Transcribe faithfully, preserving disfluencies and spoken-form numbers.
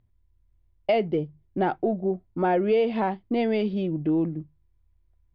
ede na ụgụ ma rie ha n'enweghị ụdaolu.